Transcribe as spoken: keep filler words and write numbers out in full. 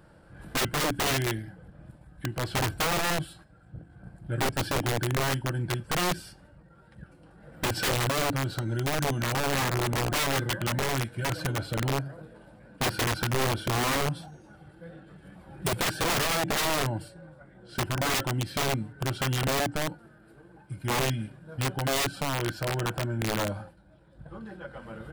Prepárate en paso de estados, la ruta cincuenta y nueve y cuarenta y tres, el Salvamento de San Gregorio, una obra renombrada y reclamada y que hace a la salud, hace a la salud de los ciudadanos, y que hace veinte años se formó la comisión pro saneamiento y que hoy dio comienzo a esa obra tan anhelada. ¿Dónde es la cámara?